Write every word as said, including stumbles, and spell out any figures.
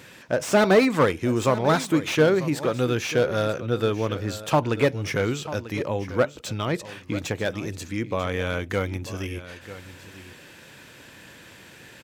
Uh, Sam Avery, who was on last week's show, he's got another show, uh, another one of his Toddlergeddon shows at the Old Rep tonight. You can check out the interview by uh, going into the